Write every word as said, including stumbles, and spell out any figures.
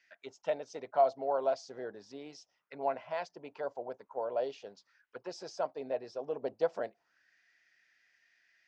its tendency to cause more or less severe disease, and one has to be careful with the correlations. But this is something that is a little bit different.